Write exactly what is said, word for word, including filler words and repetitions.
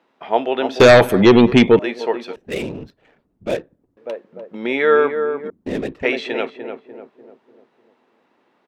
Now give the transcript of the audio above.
humbled himself, forgiving people, these sorts of things. But, but mere imitation of